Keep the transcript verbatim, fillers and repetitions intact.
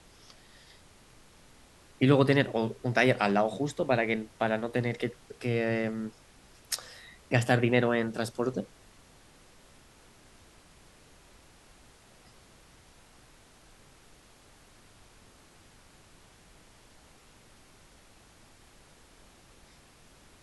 Y luego tener un taller al lado justo para, que, para no tener que, que um, gastar dinero en transporte.